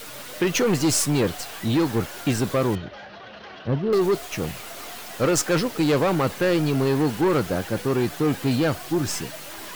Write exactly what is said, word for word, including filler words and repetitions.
Причем здесь смерть, йогурт и Запорожье? А дело вот в чем. Расскажу-ка я вам о тайне моего города, о которой только я в курсе,